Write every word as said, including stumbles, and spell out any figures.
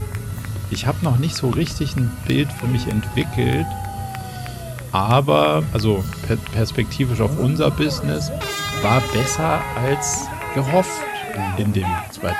Ich habe noch nicht so richtig ein Bild für mich entwickelt, aber, also per perspektivisch auf unser Business, war besser als gehofft in dem zweiten